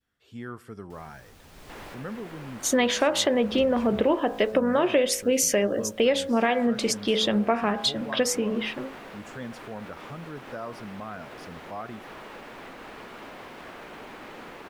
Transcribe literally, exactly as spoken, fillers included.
Знайшовши надійного друга, ти помножуєш свої сили, стаєш морально чистішим, багатшим, красивішим.